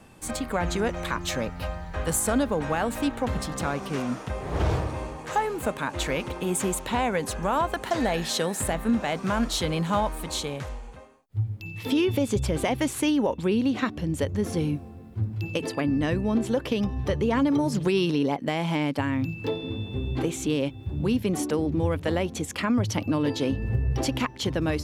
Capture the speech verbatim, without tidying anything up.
University graduate Patrick, the son of a wealthy property tycoon. Home for Patrick is his parents' rather palatial seven-bed mansion in Hertfordshire. Few visitors ever see what really happens at the zoo. It's when no one's looking that the animals really let their hair down. This year, we've installed more of the latest camera technology to capture the most